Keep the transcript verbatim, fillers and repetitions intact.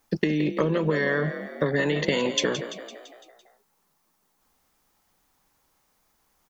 to be unaware of any danger.